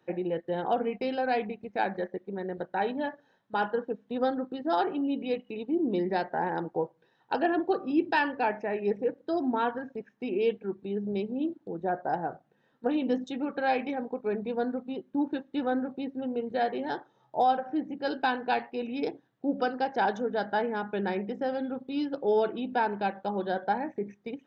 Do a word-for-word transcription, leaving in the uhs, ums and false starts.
ID लेते हैं। और रिटेलर आईडी की चार्ज जैसे कि मैंने बताई है मात्र फिफ्टी वन रुपीज़ है और इमीडिएटली भी मिल जाता है हमको। अगर हमको ई पैन कार्ड चाहिए सिर्फ तो मात्र सिक्सटी एट रुपीज़ में ही हो जाता है। वहीं डिस्ट्रीब्यूटर आईडी हमको twenty one rupees two fifty one rupees में मिल जा रही है और फिजिकल पैन कार्ड के लिए कूपन का चार्ज हो जाता है यहाँ पे नाइन्टी सेवन रुपीज़ और ई पैन कार्ड का हो जाता है सिक्सटी